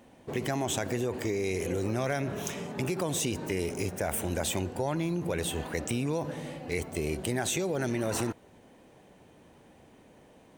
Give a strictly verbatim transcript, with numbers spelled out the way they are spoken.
Explicamos a aquellos que lo ignoran en qué consiste esta Fundación Konin, cuál es su objetivo, este, ¿qué nació? Bueno, en mil novecientos